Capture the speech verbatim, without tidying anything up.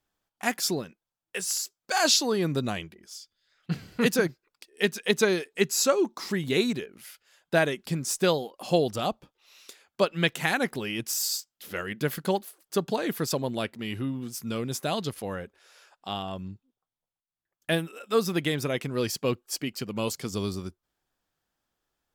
excellent, especially in the nineties. It's a it's it's a it's so creative that it can still hold up, but mechanically it's very difficult to play for someone like me who's no nostalgia for it. Um, and those are the games that I can really spoke, speak to the most, because those are the